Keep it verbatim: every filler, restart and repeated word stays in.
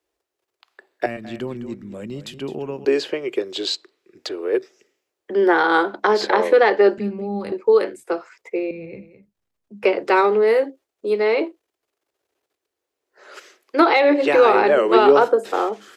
And you don't need money to do all of these things. You can just do it. Nah, I I feel So like there'd be more important stuff to get down with, you know? Not everything yeah, you I want, know, but but you're other stuff.